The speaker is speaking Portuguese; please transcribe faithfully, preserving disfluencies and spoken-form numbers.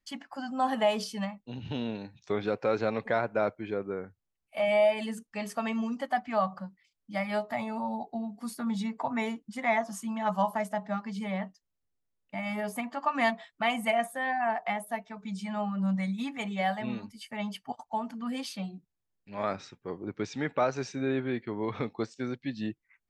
típico do Nordeste, né? Uhum. Então já tá já no cardápio já da. É, eles, eles comem muita tapioca. E aí eu tenho o costume de comer direto, assim, minha avó faz tapioca direto. É, eu sempre tô comendo. Mas essa, essa que eu pedi no, no delivery, ela é Hum. muito diferente por conta do recheio. Nossa, pô, depois você me passa esse delivery que eu vou com certeza pedir.